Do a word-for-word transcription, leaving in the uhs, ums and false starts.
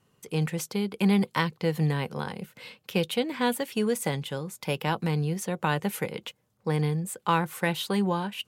Interested in an active nightlife. Kitchen has a few essentials. Takeout menus are by the fridge. Linens are freshly washed.